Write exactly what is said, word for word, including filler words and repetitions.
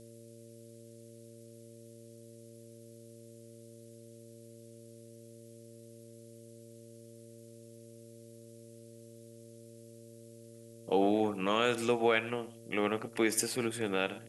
Uh, no es lo bueno, lo bueno que pudiste solucionar